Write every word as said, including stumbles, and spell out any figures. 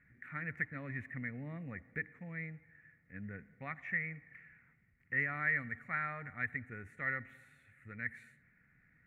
kind of technologies coming along, like Bitcoin and the blockchain, A I on the cloud. I think the startups for the next